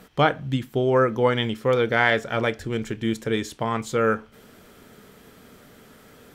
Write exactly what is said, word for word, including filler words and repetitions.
But before going any further, guys, I'd like to introduce today's sponsor.